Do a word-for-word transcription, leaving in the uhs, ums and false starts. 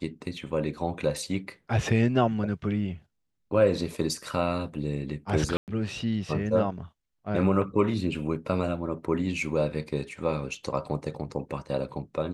qui étaient, tu vois, les grands classiques. Ah, c'est énorme, Monopoly. Ouais, j'ai fait le Scrabble, les, les Ah, puzzles, Scrabble aussi, c'est comme ça. énorme. Mais Ouais. Monopoly, j'ai joué pas mal à Monopoly. Je jouais avec, euh, tu vois, je te racontais quand on partait à la campagne.